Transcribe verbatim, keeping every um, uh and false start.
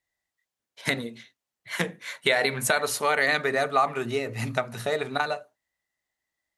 يعني يعني من سعر الصغير عنب يقابل عمرو دياب، أنت متخيل النقلة؟